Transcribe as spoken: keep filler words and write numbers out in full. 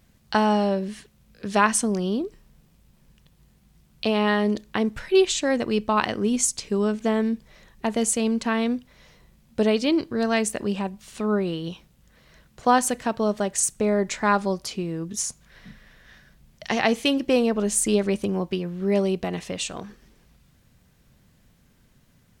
of Vaseline. And I'm pretty sure that we bought at least two of them at the same time, but I didn't realize that we had three, plus a couple of like spare travel tubes. I, I think being able to see everything will be really beneficial.